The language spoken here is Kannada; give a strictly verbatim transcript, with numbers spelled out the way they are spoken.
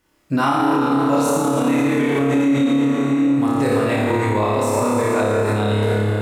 ನಾನು ಬಸ್ನ ಮನೆಗೆ ಬಿಟ್ಟು ಬಂದಿದ್ದೀನಿ, ಮತ್ತೆ ಮನೆಗೆ ಹೋಗಿ ವಾಪಸ್ ಬರಬೇಕಾಗುತ್ತೆ ನನಗೆ.